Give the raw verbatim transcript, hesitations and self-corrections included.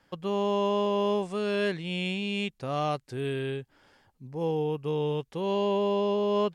Довелі тати, бо до то